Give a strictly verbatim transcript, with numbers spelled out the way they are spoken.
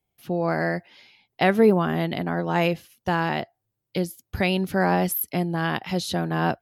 for everyone in our life that is praying for us and that has shown up